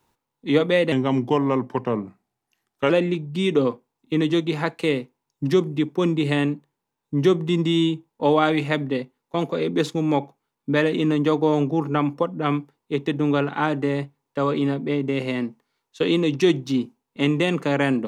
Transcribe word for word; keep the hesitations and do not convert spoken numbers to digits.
yoɓeede ngam gollal potol. kala liggiiɗo ina jogi hakke jobdi pondi heen. jobdi ndi o waawi heɓde konko e ɓesgu makko mbele ina jogoo ngurdam poɗɗam e teddungal aade tawa ina ɓeyde heen. so ina jojji e nden ka rendo